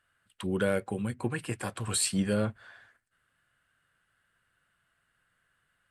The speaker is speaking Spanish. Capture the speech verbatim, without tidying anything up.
Dura, ¿cómo es, cómo es que está torcida?